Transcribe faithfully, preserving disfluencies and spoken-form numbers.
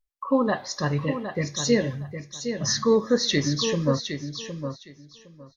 Corlap studied at Debsira, a school for students from World.